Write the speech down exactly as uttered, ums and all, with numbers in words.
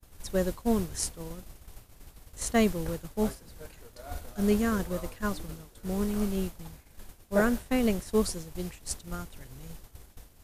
It's where the corn was stored, the stable where the horses were kept, and the yard where the cows were milked morning and evening were unfailing sources of interest to Martha and me.